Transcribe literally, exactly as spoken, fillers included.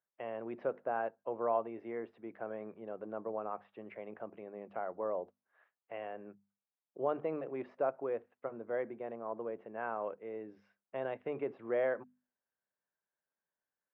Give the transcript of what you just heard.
And we took that over all these years to becoming, you know, the number one oxygen training company in the entire world. And one thing that we've stuck with from the very beginning all the way to now is, and I think it's rare.